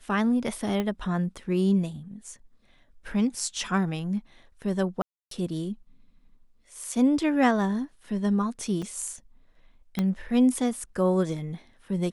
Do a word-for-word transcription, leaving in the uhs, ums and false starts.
finally decided upon three names: Prince Charming for the white kitty, Cinderella for the Maltese, and Princess Golden for the